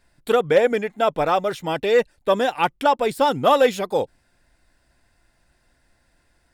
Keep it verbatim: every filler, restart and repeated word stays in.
માત્ર બે મિનિટના પરામર્શ માટે તમે આટલા પૈસા ન લઈ શકો!